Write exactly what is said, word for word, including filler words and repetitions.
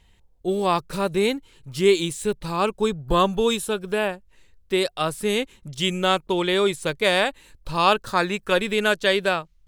ओह् आखा दे न जे इस थाह्‌र कोई बम्ब होई सकदा ऐ ते असें जिन्ना तौले होई सकै थाह्‌र खाल्ली करी देना चाहिदा।